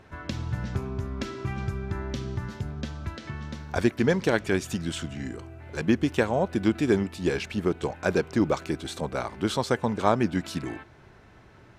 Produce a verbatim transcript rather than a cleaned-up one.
Avec les mêmes caractéristiques de soudure, la B P quarante est dotée d'un outillage pivotant adapté aux barquettes standards deux cent cinquante grammes et deux kilos.